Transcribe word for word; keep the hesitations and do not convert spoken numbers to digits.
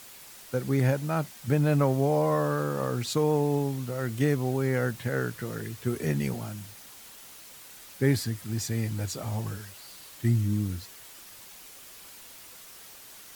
that we had not been in a war or sold or gave away our territory to anyone. Basically saying that's ours to use.